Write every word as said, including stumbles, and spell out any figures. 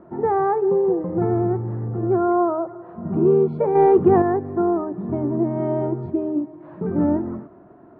پیش گتو که چی